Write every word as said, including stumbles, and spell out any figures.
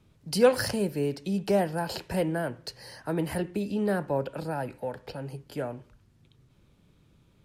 Diolch hefyd i Gerall Pennant am ein helpu i nabod rai o'r planhigion.